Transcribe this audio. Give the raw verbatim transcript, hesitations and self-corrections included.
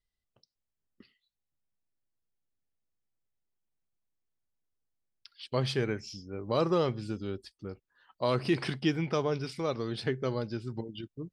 Bak şerefsizler. Vardı ama bizde de öyle tipler. A K kırk yedinin tabancası vardı. Oyuncak tabancası boncuklu.